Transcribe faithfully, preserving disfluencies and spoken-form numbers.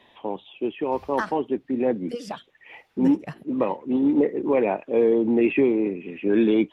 France. Je suis rentré en ah, France depuis lundi. Déjà. Bon, mais, voilà, euh, mais je, je l'ai